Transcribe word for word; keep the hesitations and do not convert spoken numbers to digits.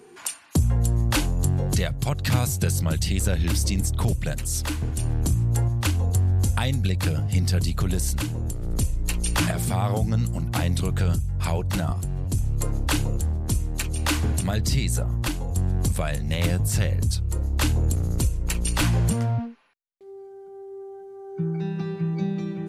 Der Podcast des Malteser Hilfsdienst Koblenz. Einblicke hinter die Kulissen. Erfahrungen und Eindrücke hautnah. Malteser, weil Nähe zählt.